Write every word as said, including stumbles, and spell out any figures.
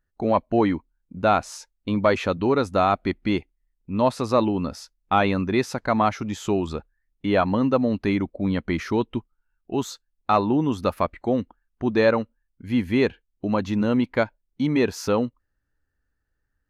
com apoio das embaixadoras da A P P, nossas alunas, a Andressa Camacho de Souza e Amanda Monteiro Cunha Peixoto, os alunos da Fapcom puderam viver uma dinâmica imersão